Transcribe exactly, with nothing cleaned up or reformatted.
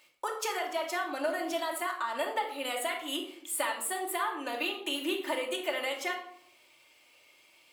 उच्च दर्जाच्या मनोरंजनाचा आनंद घेण्यासाठी सॅमसंगचा नवीन टीव्ही खरेदी करण्याच्या